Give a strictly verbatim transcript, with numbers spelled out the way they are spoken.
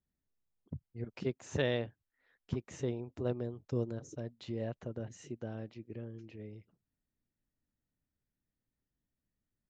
E o que que você, o que que você implementou nessa dieta da cidade grande aí?